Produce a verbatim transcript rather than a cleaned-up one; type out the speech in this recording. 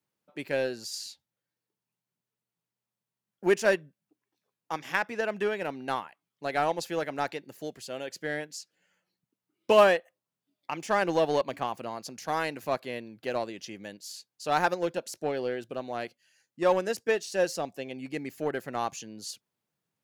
because, which I, I'm happy that I'm doing and I'm not. Like, I almost feel like I'm not getting the full Persona experience, but I'm trying to level up my confidence. I'm trying to fucking get all the achievements. So I haven't looked up spoilers, but I'm like, yo, when this bitch says something and you give me four different options,